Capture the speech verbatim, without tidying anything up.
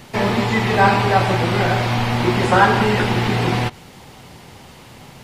मोदी जी की रात की आपसे बोल रहे हैं कि किसान की